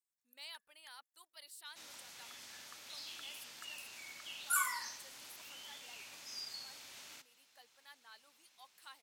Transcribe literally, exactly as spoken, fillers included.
ਮੈਂ ਆਪਣੇ ਆਪ ਤੋਂ ਪਰੇਸ਼ਾਨ ਹੋ ਜਾਂਦਾ ਹਾਂ ਕਿਉਂਕਿ ਮੈਂ ਸੋਚਿਆ ਸੀ ਕਿ ਕਾਫ਼ੀ ਜਲਦੀ ਸਫ਼ਲਤਾ ਲਿਆਈ, ਪਰ ਇਹ ਮੇਰੀ ਕਲਪਨਾ ਨਾਲੋਂ ਵੀ ਔਖਾ ਹੈ।